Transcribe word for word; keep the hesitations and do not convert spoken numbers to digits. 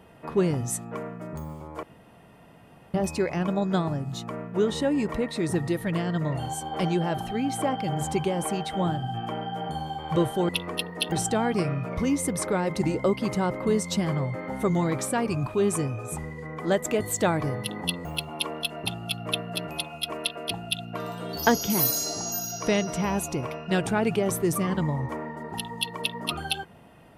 Quiz. Test your animal knowledge. We'll show you pictures of different animals, and you have three seconds to guess each one. Before starting, please subscribe to the Okitop Quiz channel for more exciting quizzes. Let's get started. A cat. Fantastic. Now try to guess this animal.